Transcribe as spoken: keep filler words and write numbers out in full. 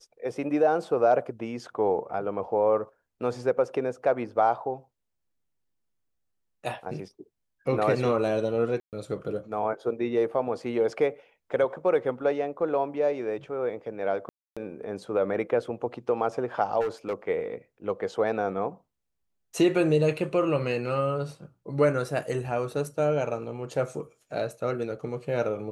Es indie dance o dark disco. A lo mejor, no sé si sepas quién es Cabizbajo. Ah, Así es. ok, No, es un, no, la verdad no lo reconozco, pero no, es un D J famosillo. Es que creo que, por ejemplo, allá en Colombia y de hecho en general en, en Sudamérica es un poquito más el house lo que, lo que suena, ¿no? sí, pues mira que por lo menos, bueno, o sea, el house ha estado agarrando mucha, fu- ha estado volviendo como que a agarrar